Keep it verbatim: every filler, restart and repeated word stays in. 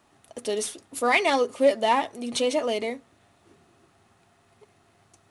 So just for right now, quit that. You can change that later.